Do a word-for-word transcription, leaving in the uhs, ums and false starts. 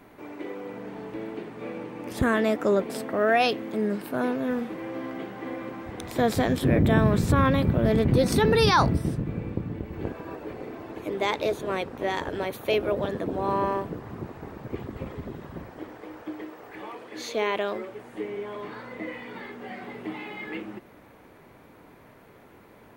Sonic looks great in the photo. So since we're done with Sonic, we're gonna do somebody else. And that is my my favorite one of them all. Shadow.